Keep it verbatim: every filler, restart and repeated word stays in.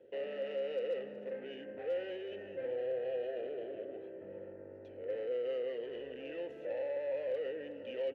Henry Maynard, till you find your